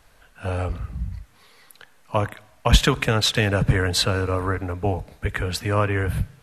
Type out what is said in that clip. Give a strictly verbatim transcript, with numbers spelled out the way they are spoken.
Um, I, I still can't stand up here and say that I've written a book, because the idea of